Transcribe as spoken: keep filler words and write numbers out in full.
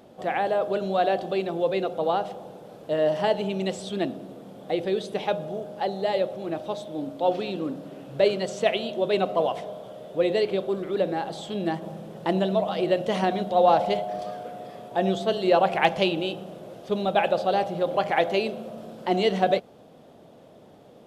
تعالى والموالاة بينه وبين الطواف آه هذه من السنن، أي فيستحب أن لا يكون فصل طويل بين السعي وبين الطواف. ولذلك يقول العلماء السنة أن المرء إذا انتهى من طوافه أن يصلي ركعتين، ثم بعد صلاته الركعتين أن يذهب